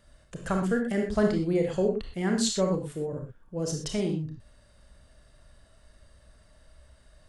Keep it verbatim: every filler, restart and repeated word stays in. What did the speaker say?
The comfort and plenty we had hoped and struggled for was attained.